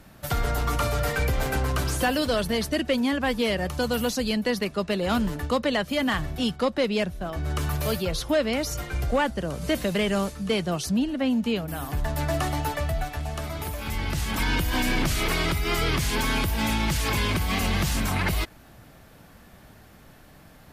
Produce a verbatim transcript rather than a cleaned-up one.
Saludos de Esther Peñal Bayer a todos los oyentes de COPE León, COPE Laciana y COPE Bierzo. Hoy es jueves cuatro de febrero de dos mil veintiuno.